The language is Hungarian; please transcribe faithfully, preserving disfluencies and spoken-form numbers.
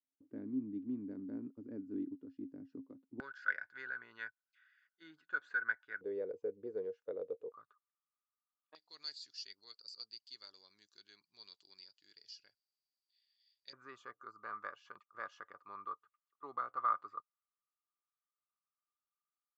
el mindig mindenben az edzői utasításokat. Volt saját véleménye, így többször megkérdőjelezett bizonyos feladatokat. Ekkor nagy szükség volt az addig kiválóan működő monotónia tűrésre. Edzések közben verseny, verseket mondott, próbálta változat.